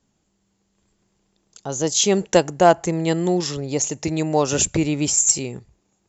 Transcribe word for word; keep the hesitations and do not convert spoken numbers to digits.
а зачем тогда ты мне нужен если ты не можешь перевести